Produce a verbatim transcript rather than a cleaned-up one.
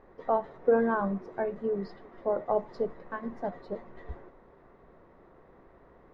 of pronouns are used for object and subject.